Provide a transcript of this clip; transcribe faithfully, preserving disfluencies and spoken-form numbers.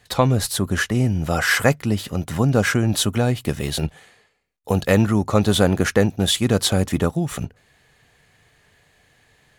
Thomas zu gestehen war schrecklich und wunderschön zugleich gewesen, und Andrew konnte sein Geständnis jederzeit widerrufen.